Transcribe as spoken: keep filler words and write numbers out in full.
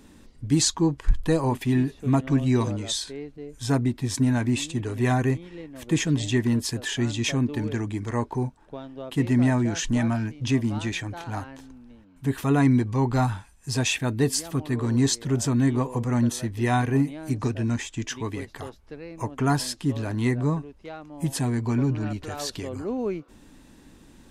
Biskup Teofil Matulionis, zabity z nienawiści do wiary w tysiąc dziewięćset sześćdziesiątym drugim roku, kiedy miał już niemal dziewięćdziesiąt lat. Wychwalajmy Boga za świadectwo tego niestrudzonego obrońcy wiary i godności człowieka. Oklaski dla niego i całego ludu litewskiego.